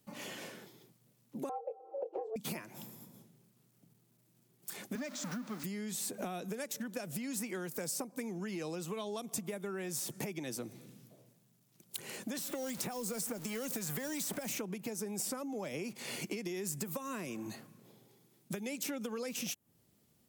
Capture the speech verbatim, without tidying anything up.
Well, we can. The next group of views, uh, the next group that views the earth as something real is what I'll lump together as paganism. This story tells us that the earth is very special because in some way it is divine. The nature of the relationship